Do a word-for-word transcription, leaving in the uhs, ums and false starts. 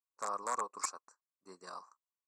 товарлар отурушат, — деди ал.